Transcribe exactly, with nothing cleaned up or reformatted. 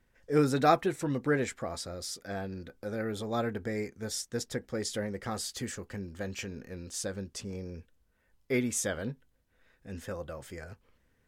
It was adopted from a British process, and there was a lot of debate. This this took place during the Constitutional Convention in seventeen eighty-seven in Philadelphia.